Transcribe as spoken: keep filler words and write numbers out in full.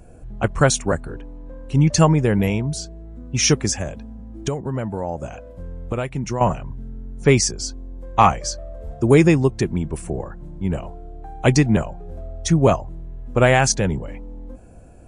I pressed record. Can you tell me their names? He shook his head. Don't remember all that, but I can draw them. Faces, eyes, the way they looked at me before, you know. I did know. Too well, but I asked anyway.